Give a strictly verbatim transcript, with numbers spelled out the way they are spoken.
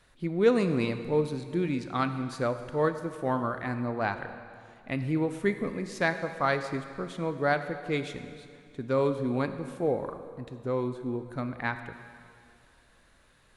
He willingly imposes duties on himself towards the former and the latter, and he will frequently sacrifice his personal gratifications to those who went before and to those who will come after.